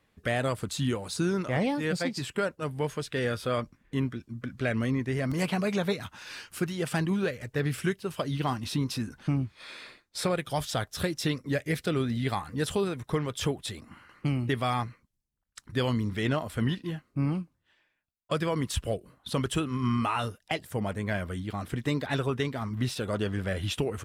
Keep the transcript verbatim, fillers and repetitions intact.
batter for ti år siden, ja, ja, og det er præcis. Rigtig skønt, og hvorfor skal jeg så blande mig ind i det her? Men jeg kan bare ikke lade være, fordi jeg fandt ud af, at da vi flygtede fra Iran i sin tid, hmm. så var det groft sagt tre ting, jeg efterlod i Iran. Jeg troede, at det kun var to ting. Hmm. Det var, det var mine venner og familie, hmm. og det var mit sprog, som betød meget alt for mig, dengang jeg var i Iran. Fordi dengang, allerede dengang vidste jeg godt, at jeg ville være historie